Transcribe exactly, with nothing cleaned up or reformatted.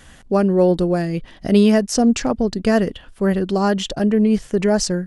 One rolled away, and he had some trouble to get it, for it had lodged underneath the dresser,